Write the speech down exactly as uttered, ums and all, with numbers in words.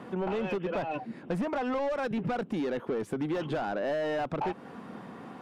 Il momento di par- mi sembra l'ora di partire questa, di viaggiare. È a partire...